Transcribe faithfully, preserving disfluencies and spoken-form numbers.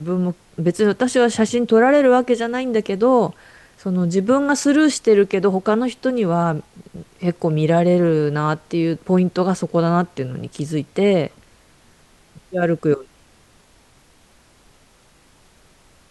自分も別に私は写真撮られるわけじゃないんだけど、その自分がスルーしてるけど他の人には結構見られるなっていうポイントがそこだなっていうのに気づいて、歩くように。